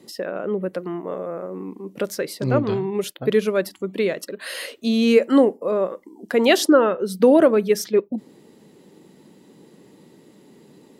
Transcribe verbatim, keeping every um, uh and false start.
ну, в этом э, процессе, ну, да, да, может да. переживать твой приятель. И, ну, э, конечно, здорово, если